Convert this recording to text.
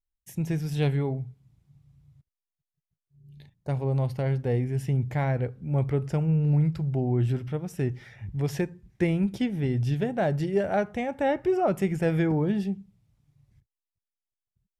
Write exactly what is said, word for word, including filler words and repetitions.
Não sei se você já viu. Tá rolando All Stars dez e assim, cara, uma produção muito boa, juro pra você. Você tem que ver, de verdade. E, ah, tem até episódio, se você quiser ver hoje.